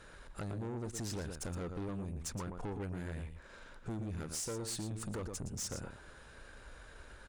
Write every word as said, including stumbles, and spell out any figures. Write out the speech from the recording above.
I am all that is left to her belonging to my poor Renée, whom you have so soon forgotten, sir.